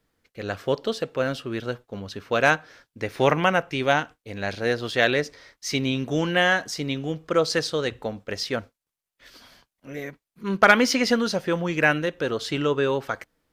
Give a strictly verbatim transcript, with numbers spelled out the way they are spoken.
que las fotos se puedan subir de, como si fuera de forma nativa en las redes sociales sin ninguna, sin ningún proceso de compresión. Eh, para mí sigue siendo un desafío muy grande, pero sí lo veo factible.